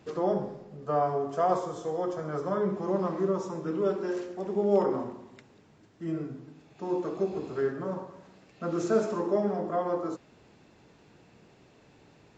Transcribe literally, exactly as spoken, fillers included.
to, da v času soočanja z novim koronavirusom delujete odgovorno in to tako kot vedno, da vse strokovno upravljate